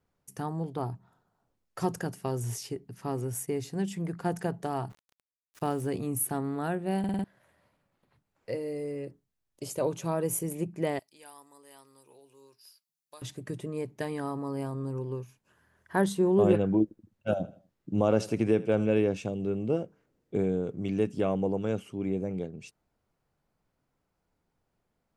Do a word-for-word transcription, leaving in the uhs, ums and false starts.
İstanbul'da kat kat fazlası, fazlası yaşanır. Çünkü kat kat daha fazla insan var ve eee, işte o çaresizlikle yağmalayanlar olur. Başka kötü niyetten yağmalayanlar olur. Her şey olur ya. Aynen bu ha, Maraş'taki depremler yaşandığında e, millet yağmalamaya Suriye'den gelmişti.